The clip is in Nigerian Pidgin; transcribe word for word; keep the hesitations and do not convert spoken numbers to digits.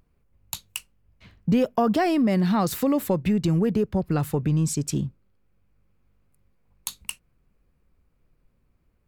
The Oga Amen house follow for building wey dey popular for Benin City.